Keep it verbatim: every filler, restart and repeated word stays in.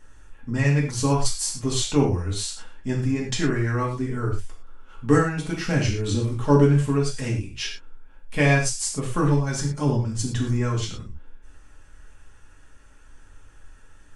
Man exhausts the stores in the interior of the earth, burns the treasures of the Carboniferous age, casts the fertilizing elements into the ocean,